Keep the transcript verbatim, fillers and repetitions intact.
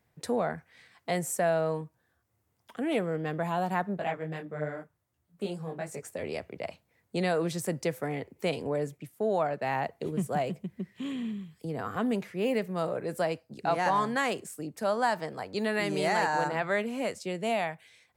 tour. And so I don't even remember how that happened, but I remember being home by six thirty every day. You know, it was just a different thing. Whereas before that, it was like, you know, I'm in creative mode. It's like up yeah. all night, sleep till eleven. Like, you know what I mean? Yeah. Like whenever it hits, you're there.